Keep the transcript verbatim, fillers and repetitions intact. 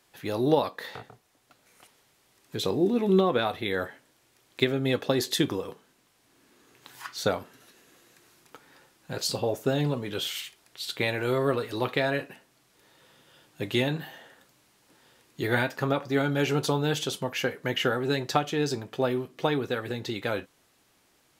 if you look, there's a little nub out here giving me a place to glue. So that's the whole thing. Let me just scan it over, let you look at it. Again, you're gonna have to come up with your own measurements on this. Just make sure, make sure everything touches and play play with everything till you got it.